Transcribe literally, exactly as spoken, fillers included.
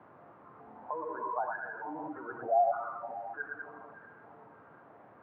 Totally flexible.